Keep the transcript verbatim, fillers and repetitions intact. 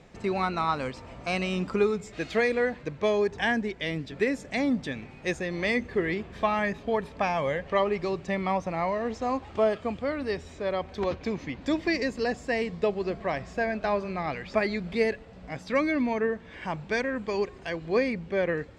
fifty-one dollars, and it includes the trailer, the boat, and the engine. This engine is a Mercury five horsepower, probably go ten miles an hour or so, but compare this setup to a Tufi. Tufi is, let's say, double the price, seven thousand dollars, but you get a stronger motor, a better boat, a way better